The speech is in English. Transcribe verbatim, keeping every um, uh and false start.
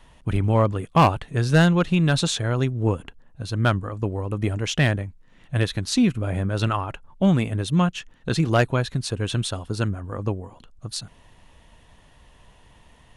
What he morally ought is then what he necessarily would, as a member of the world of the understanding, and is conceived by him as an ought only inasmuch as he likewise considers himself as a member of the world of sense.